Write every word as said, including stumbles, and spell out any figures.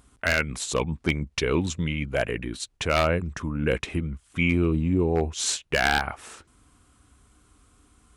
And something tells me that it is time to let him feel your staff.